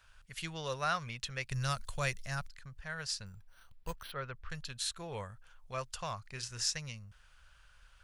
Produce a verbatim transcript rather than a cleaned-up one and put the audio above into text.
If you will allow me to make a not quite apt comparison, books are the printed score, while talk is the singing.